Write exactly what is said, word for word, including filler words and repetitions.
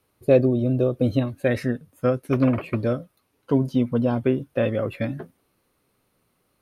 再度赢得本项赛事，则自动取得洲际国家杯代表权。